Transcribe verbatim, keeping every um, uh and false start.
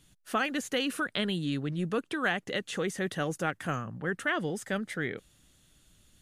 Find a stay for any you when you book direct at choice hotels dot com, where travels come true.